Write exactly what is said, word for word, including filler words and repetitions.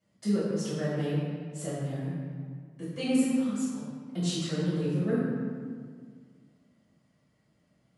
"Do it, Mister Redmain," said Mary. "The thing is impossible," and she turned to leave the room.